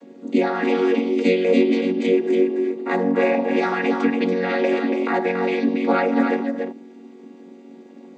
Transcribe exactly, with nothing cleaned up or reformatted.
அந்த யானைக்கு பின்னாலே அதன் வாய்ந்தது.